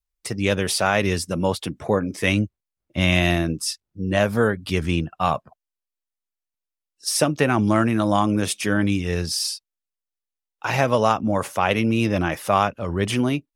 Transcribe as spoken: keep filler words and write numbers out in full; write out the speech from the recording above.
to the other side is the most important thing, and never giving up. Something I'm learning along this journey is I have a lot more fight in me than I thought originally.